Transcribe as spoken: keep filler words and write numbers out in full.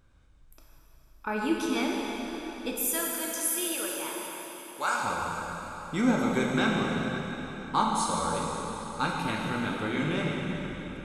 Are you Kim? It's so good to see you again. Wow, you have a good memory. I'm sorry, I can't remember your name.